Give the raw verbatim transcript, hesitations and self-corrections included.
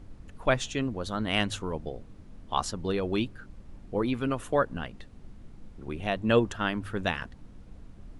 Question was unanswerable, possibly a week, or even a fortnight. We had no time for that.